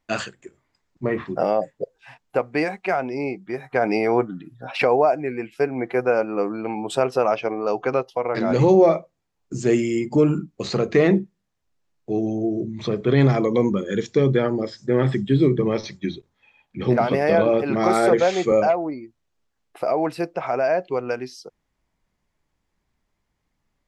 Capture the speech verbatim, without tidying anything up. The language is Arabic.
اخر كده، ما يفوت. اه. طب بيحكي عن ايه؟ بيحكي عن ايه؟ قول لي، شوقني للفيلم كده، للمسلسل، عشان لو كده اتفرج اللي عليه. هو زي يكون اسرتين ومسيطرين على لندن، عرفته؟ ده ماسك ده ماسك جزء وده ماسك جزء، اللي هو يعني هي ال- مخدرات ما القصة عارف. بانت قوي في اول ست حلقات ولا لسه؟